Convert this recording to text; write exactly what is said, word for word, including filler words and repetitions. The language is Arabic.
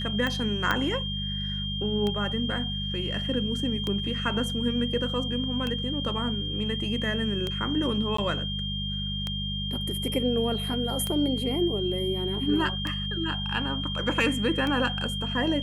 خبيه عشان عالية. وبعدين بقى في اخر الموسم يكون في حدث مهم كده خاص بيهم هما الاتنين، وطبعا مينا تيجي تعلن الحمل وان هو ولد. طب تفتكر ان هو الحمل اصلا من جان ولا ايه؟ يعني احنا لا لا انا بحسبتي انا لا استحالة